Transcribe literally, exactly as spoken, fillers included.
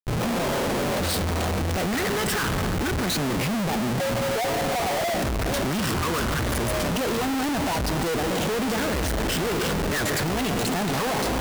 But not in the top. We're pushing the down button. We lowered prices to get one line of box you did under forty dollars. Phew, that's twenty percent lower.